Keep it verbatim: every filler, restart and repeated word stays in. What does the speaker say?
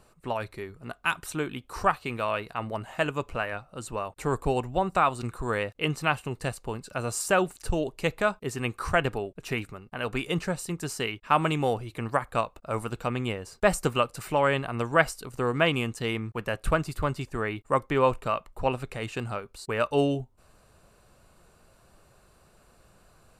Vlaicu, an absolutely cracking guy and one hell of a player as well. To record one thousand career international test points as a self-taught kicker is an incredible achievement, and it'll be interesting to see how many more he can rack up over the coming years. Best of luck to Florian and the rest of the Romanian team with their twenty twenty-three Rugby World Cup qualification hopes. We are all